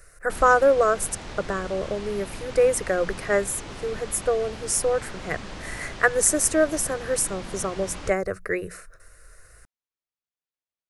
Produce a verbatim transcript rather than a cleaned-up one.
Her father lost a battle only a few days ago because you had stolen his sword from him, and the Sister of the Sun herself is almost dead of grief.